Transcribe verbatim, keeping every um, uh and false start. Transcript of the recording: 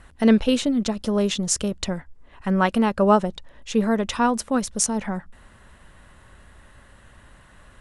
An impatient ejaculation escaped her, and like an echo of it, she heard a child's voice beside her.